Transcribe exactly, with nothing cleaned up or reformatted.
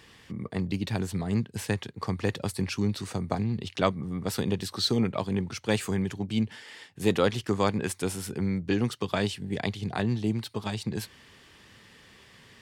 ein digitales Mindset komplett aus den Schulen zu verbannen. Ich glaube, was so in der Diskussion und auch in dem Gespräch vorhin mit Rubin sehr deutlich geworden ist, dass es im Bildungsbereich wie eigentlich in allen Lebensbereichen ist,